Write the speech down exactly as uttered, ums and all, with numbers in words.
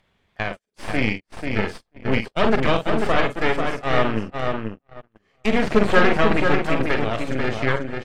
have seen this week. On the golfing side of things, um, um, it is concerning how many good teams they lost to this year.